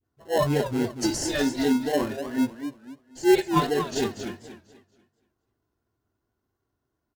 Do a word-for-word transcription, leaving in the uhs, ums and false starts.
all your beauticians and boyfriend, three other children.